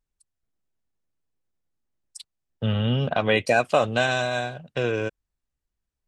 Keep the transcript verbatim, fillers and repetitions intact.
อืมอเมริกาเปล่าหน้าเออ